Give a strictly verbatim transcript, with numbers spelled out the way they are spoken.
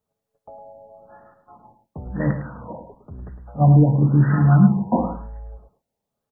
Let's go from the application one.